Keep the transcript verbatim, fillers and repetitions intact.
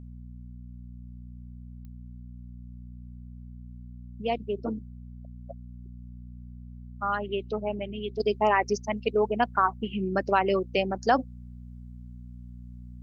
यार ये तो, हाँ ये तो है, मैंने ये तो देखा है, राजस्थान के लोग है ना काफी हिम्मत वाले होते हैं मतलब।